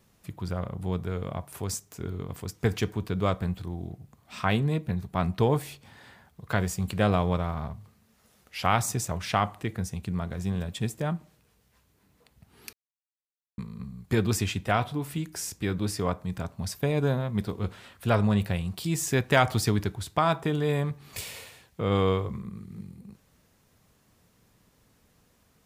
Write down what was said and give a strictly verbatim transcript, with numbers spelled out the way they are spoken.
Ficuza vodă a fost, a fost percepută doar pentru haine, pentru pantofi, care se închidea la ora șase sau șapte, când se închid magazinele acestea. Pierduse și teatru fix, pierduse o anumită atmosferă, filarmonica e închisă, teatru se uită cu spatele.